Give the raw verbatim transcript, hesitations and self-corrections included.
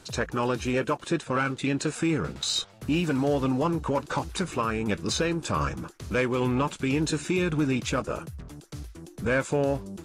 technology adopted for anti-interference, even more than one quadcopter flying at the same time, they will not be interfered with each other. Therefore,